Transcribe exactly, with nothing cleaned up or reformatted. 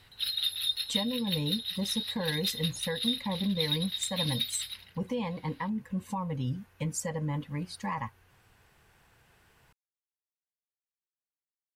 Generally, this occurs in certain carbon-bearing sediments within an unconformity in sedimentary strata.